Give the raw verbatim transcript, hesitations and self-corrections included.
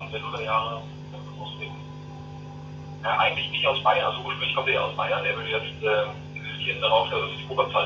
wenn hundert Jahre ganz groß bin. Ja, eigentlich nicht aus Bayern, also ursprünglich kommt er ja aus Bayern, er würde jetzt äh, investieren darauf, dass es die Oberpfalz